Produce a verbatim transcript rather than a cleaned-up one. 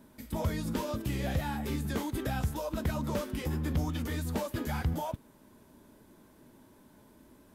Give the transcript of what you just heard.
Твой из глотки, а я издеру тебя словно колготки. Ты будешь бесхвостым, как моб.